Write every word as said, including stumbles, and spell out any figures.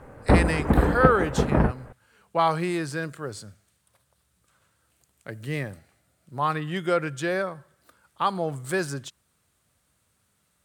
and encourage him while he is in prison. Again, Monty, you go to jail, I'm going to visit you.